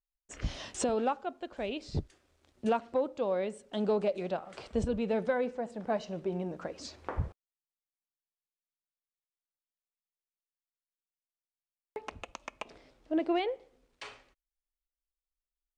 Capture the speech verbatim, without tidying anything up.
So lock up the crate, lock both doors and go get your dog. This will be their very first impression of being in the crate. Want to go in?